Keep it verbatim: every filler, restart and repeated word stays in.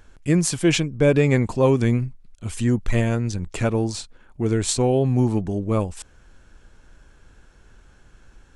Insufficient bedding and clothing, a few pans and kettles, were their sole movable wealth.